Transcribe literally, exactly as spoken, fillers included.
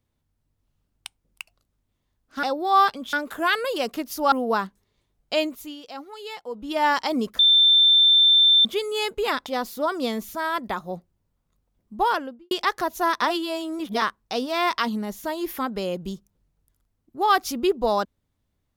Ha ɛwɔ nkyɛn no yɛ ketewa, enti ɛho yɛ obiara anika. Adwinneɛ bi a ntweasoɔ mmiɛnsa da hɔ. Bɔɔlo bi akata ayeɛ yi a ɛyɛ ahenesan yi fa baabi. Wɔɔkye bi bɔ .